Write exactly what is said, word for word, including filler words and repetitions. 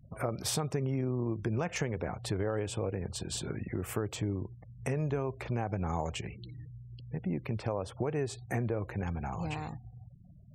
um, something you've been lecturing about to various audiences. Uh, you refer to endocannabinology. Maybe you can tell us, what is endocannabinology? Yeah.